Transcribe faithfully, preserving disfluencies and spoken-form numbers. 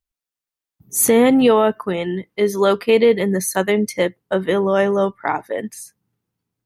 San Joaquin is located in the southern tip of Iloilo Province.